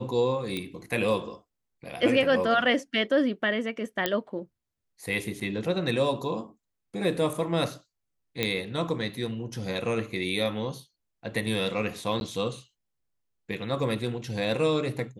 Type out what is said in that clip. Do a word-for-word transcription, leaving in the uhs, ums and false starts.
loco, y porque está loco. La verdad Es que que está con todo loco. respeto, sí parece que está loco. Sí, sí, sí, lo tratan de loco, pero de todas formas eh, no ha cometido muchos errores que digamos, ha tenido errores sonsos, pero no ha cometido muchos errores, está